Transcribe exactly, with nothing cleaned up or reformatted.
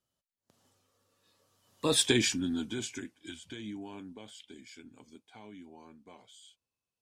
Bus station in the district is Taoyuan Bus Station of the Taoyuan Bus.